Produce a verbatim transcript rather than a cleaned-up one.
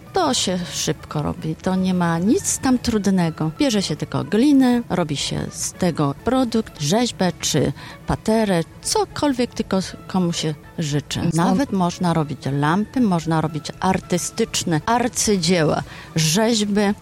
To się szybko robi, to nie ma nic tam trudnego. Bierze się tylko glinę, robi się z tego produkt, rzeźbę czy paterę, cokolwiek tylko komu się życzy. Nawet można robić lampy, można robić artystyczne arcydzieła, rzeźby.